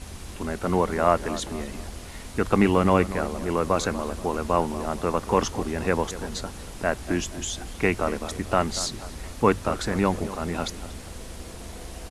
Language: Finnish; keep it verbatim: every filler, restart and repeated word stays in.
Tuneita nuoria aatelismiehiä, jotka milloin oikealla, milloin vasemmalla puolen vaunuja antoivat korskuvien hevostensa, päät pystyssä, keikailevasti tanssia, voittaakseen jonkunkaan ihastaa.